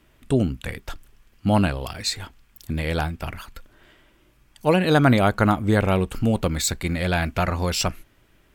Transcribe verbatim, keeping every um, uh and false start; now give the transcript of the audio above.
tunteita, monenlaisia, ne eläintarhat. Olen elämäni aikana vieraillut muutamissakin eläintarhoissa.